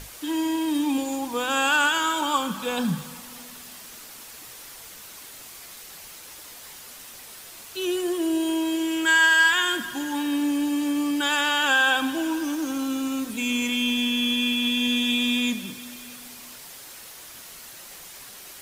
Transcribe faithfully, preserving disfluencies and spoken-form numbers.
مباركة إنا كنا منذرين